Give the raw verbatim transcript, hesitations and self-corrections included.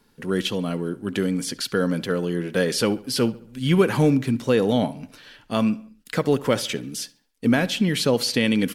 Rachel and I were, were doing this experiment earlier today. So, so you at home can play along. Um, couple of questions. Imagine yourself standing in